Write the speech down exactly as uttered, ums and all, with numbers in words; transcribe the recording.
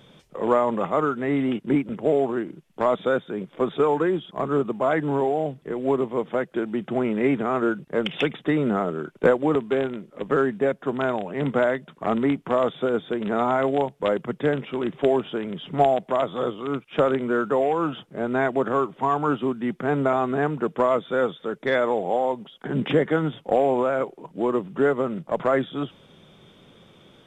around one hundred eighty meat and poultry processing facilities. Under the Biden rule, it would have affected between eight hundred and sixteen hundred. That would have been a very detrimental impact on meat processing in Iowa by potentially forcing small processors shutting their doors, and that would hurt farmers who depend on them to process their cattle, hogs, and chickens. All of that would have driven up prices.